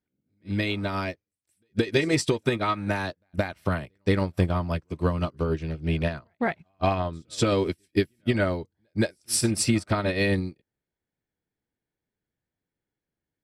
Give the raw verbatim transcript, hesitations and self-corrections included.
may not, they, they may still think I'm that, that Frank. They don't think I'm like the grown up version of me now. Right. Um, so if, if, you know, since he's kind of in,